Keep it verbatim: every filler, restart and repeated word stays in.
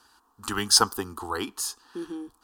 doing something great. Mm-hmm.